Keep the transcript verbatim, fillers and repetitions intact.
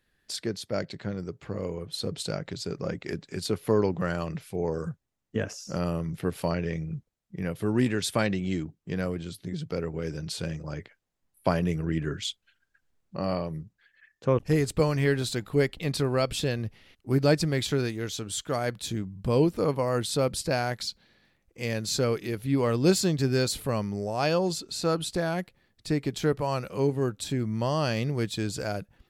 this gets back to kind of the pro of Substack, is that like it, it's a fertile ground for yes um for finding, you know, for readers finding you, you know, I just think it's a better way than saying like finding readers. Um totally. Hey, it's Bowen here. Just a quick interruption. We'd like to make sure that you're subscribed to both of our Substacks. And so if you are listening to this from Lyle's Substack, take a trip on over to mine, which is at